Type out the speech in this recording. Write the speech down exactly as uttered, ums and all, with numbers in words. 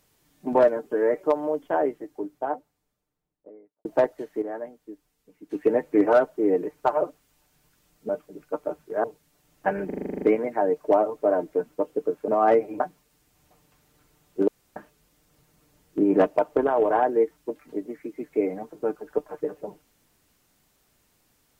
Bueno, se ve con mucha dificultad, eh, acceder a las instituciones privadas y del Estado, las discapacidad, andenes adecuados para el transporte de personas y la parte laboral es, es difícil que una persona con discapacidad